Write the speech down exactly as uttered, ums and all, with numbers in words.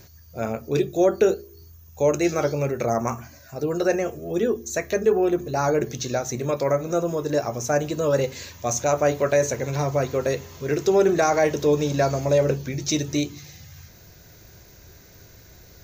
ഒരു കോർട്ട് കോടതിയിൽ നടക്കുന്ന ഒരു ഡ്രാമ. അതുകൊണ്ട് തന്നെ ഒരു സെക്കൻഡ് പോലും ലാഗടിപ്പിച്ചില്ല. സിനിമ തുടങ്ങുന്നത് മുതൽ അവസാനിക്കുന്നത് വരെ ഫസ്റ്റ് ഹാഫ് ആയിക്കോട്ടെ സെക്കൻഡ് ഹാഫ് ആയിക്കോട്ടെ ഒരിടത്ത് പോലും ലാഗായിട്ട് തോന്നിയില്ല. നമ്മളെ അവിടെ പിടിച്ചിരുത്തി